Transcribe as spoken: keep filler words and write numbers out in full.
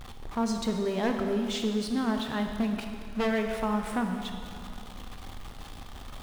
Positively ugly she was not, I think, very far from it.